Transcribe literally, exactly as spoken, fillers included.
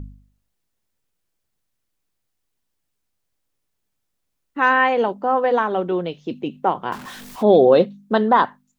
ใช่แล้วก็เวลาเราดูในคลิปติ๊กตอกอ่ะโหยมันแบบ